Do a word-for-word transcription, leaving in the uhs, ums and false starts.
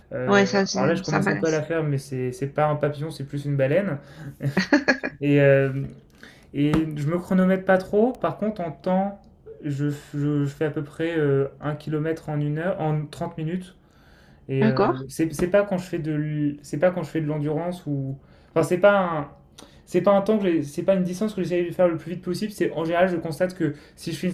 Euh, Ouais, ça, alors là, c'est- je ça commence un peu à la faire, mais c'est c'est pas un papillon, c'est plus une baleine. Et, euh, et je me chronomètre pas trop. Par contre, en temps, je, je, je fais à peu près euh, un kilomètre en une heure, en trente minutes. Et euh, D'accord. c'est c'est pas quand je fais de l- c'est pas quand je fais de l'endurance ou enfin c'est pas un c'est pas un temps que j'ai- c'est pas une distance que j'essaie de faire le plus vite possible. C'est en général je constate que si je fais une